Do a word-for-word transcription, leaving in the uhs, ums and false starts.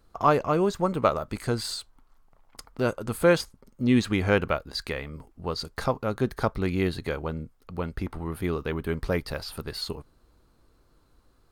I, I always wonder about that, because the the first news we heard about this game was a, co- a good couple of years ago when, when people revealed that they were doing playtests for this sort of